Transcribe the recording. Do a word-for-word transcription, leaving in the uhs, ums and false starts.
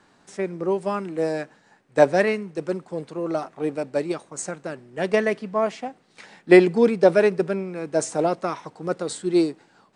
فين مروفان ل دفرين دبن كنترولا ريفابريا خسردا نقلكي باشا للجوري دفرين دبن دستلاتا حكومة سوري